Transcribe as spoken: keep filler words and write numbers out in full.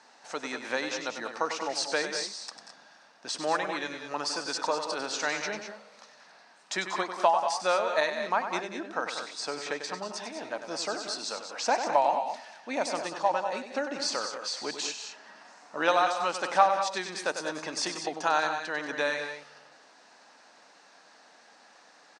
for the invasion of your personal space. This morning, you didn't want to sit this close to a stranger. Two quick thoughts, though. A, you might meet a new person, so shake someone's hand after the service is over. Second of all, we have something called an eight thirty service, which I realize for most of the college students, that's an inconceivable time during the day.